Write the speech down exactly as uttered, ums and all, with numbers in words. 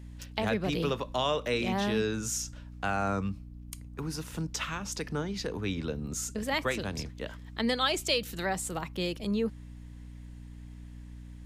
Everybody. You had people of all ages. Yeah. Um, it was a fantastic night at Whelan's. It was excellent. Great venue, yeah. And then I stayed for the rest of that gig, and you